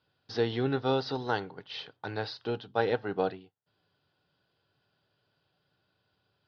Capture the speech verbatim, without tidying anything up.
is a universal language understood by everybody.